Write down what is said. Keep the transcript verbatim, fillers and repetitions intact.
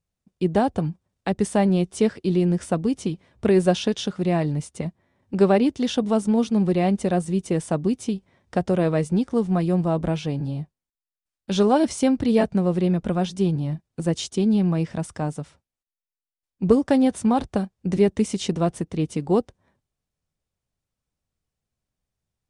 и датам, описание тех или иных событий, произошедших в реальности, говорит лишь об возможном варианте развития событий, которое возникло в моем воображении. Желаю всем приятного времяпровождения за чтением моих рассказов. Был конец марта, две тысячи двадцать третий год.